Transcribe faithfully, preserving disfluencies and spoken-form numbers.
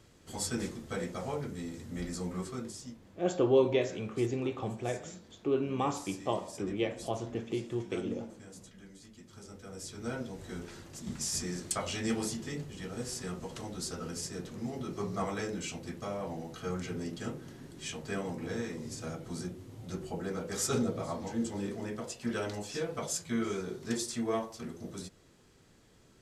Français n'écoutent pas les paroles, mais, mais les anglophones, si. As the world gets increasingly complex, students must be taught to react positively to failure. Un style de musique qui est très international, donc c'est par générosité, je dirais, c'est important de s'adresser à tout le monde. Bob Marley ne chantait pas en créole jamaïcain, il chantait en anglais et ça a posé de problème à personne apparemment. On est, on est particulièrement fiers parce que Dave Stewart, le compositeur,